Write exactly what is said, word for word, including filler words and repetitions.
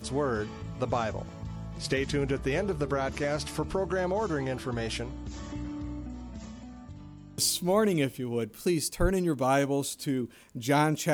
Word, the Bible. Stay tuned at the end of the broadcast for program ordering information. This morning, if you would, please turn in your Bibles to John chapter